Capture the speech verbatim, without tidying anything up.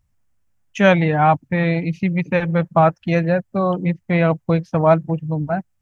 चलिए आपसे इसी विषय पे बात किया जाए तो इस पे आपको एक सवाल पूछ लूँ मैं।